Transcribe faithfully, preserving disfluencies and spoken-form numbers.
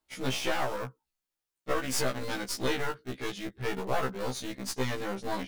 from the shower thirty-seven minutes later because you pay the water bill, so you can stay in there as long as